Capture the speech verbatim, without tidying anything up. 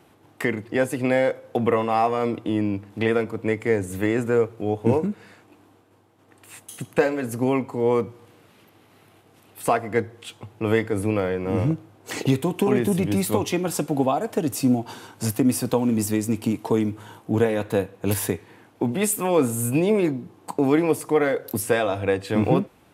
ker jaz jih ne obravnavam in gledam kot neke zvezde v oho, uh-huh. temveč zgolj kot vsakega človeka zunaj. Na uh-huh. Je to torej tudi tisto, o čemer se pogovarjate, recimo, z temi svetovnimi zvezdniki, ko jim urejate lase? V bistvu z njimi govorimo skoraj vse, lahko rečem. Uh-huh. Od